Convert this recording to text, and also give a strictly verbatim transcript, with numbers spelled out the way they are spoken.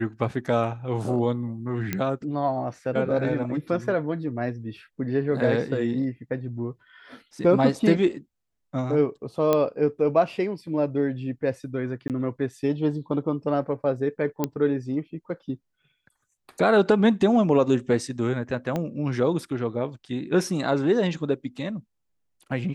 pra ficar voando no jato. Nossa, era, Cara, era, era muito infância era bom demais, bicho. Podia jogar é, isso aí e ficar de boa. Se, mas que teve. Uhum. Eu, eu só eu, eu baixei um simulador de P S dois aqui no meu P C. De vez em quando, quando não tô nada pra fazer, pego o controlezinho e fico aqui. Cara, eu também tenho um emulador de P S dois, né? Tem até um, uns jogos que eu jogava que, assim, às vezes a gente, quando é pequeno, a gente